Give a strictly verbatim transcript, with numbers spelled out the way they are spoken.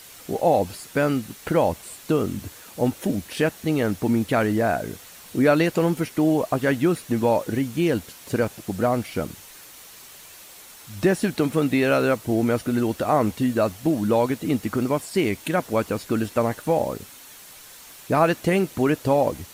och avspänd pratstund om fortsättningen på min karriär, och jag lät honom förstå att jag just nu var rejält trött på branschen. Dessutom funderade jag på om jag skulle låta antyda att bolaget inte kunde vara säkra på att jag skulle stanna kvar. Jag hade tänkt på det ett tag,